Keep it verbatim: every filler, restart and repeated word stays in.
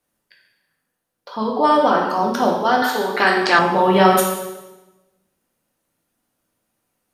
土瓜灣港島灣附近有無幼